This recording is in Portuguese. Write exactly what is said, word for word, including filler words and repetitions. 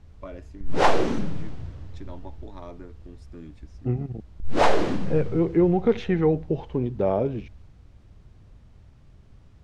parece muito de te dar uma porrada constante, assim. Uhum. É, eu, eu nunca tive a oportunidade